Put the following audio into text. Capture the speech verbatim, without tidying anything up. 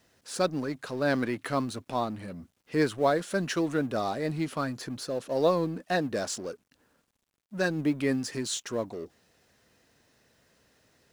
Suddenly calamity comes upon him. His wife and children die, and he finds himself alone and desolate. Then begins his struggle.